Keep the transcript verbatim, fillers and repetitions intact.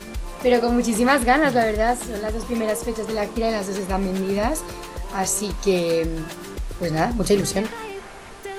Pero con muchísimas ganas, la verdad, son las dos primeras fechas de la gira y las dos están vendidas, así que, pues nada, mucha ilusión.